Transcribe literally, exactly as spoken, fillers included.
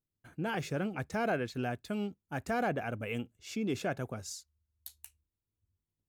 na ashirin a tara da talatin a tara da arba'in shi ne sha takwas.